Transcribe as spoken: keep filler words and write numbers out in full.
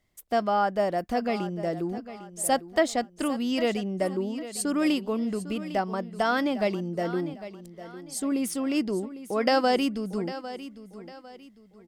ಸ್ತವಾದ ರಥಗಳಿಂದಲೂ ಸತ್ತ ಶತ್ರುವೀರರಿಂದಲೂ ಸುರುಳಿಗೊಂಡು ಬಿದ್ದ ಮದ್ದಾನೆಗಳಿಂದಲೂ ಸುಳಿಸುಳಿದು ಒಡವರಿದುದು